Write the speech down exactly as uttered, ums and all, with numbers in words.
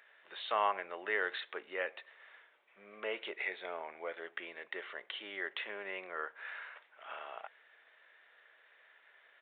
the song and the lyrics, but yet make it his own, whether it be in a different key or tuning or uh,